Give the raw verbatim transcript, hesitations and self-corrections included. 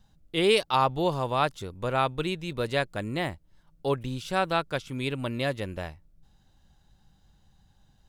एह् आबो-हवा च बराबरी दी वजह कन्नै ओडिशा दा कश्मीर मन्नेआ जंदा ऐ।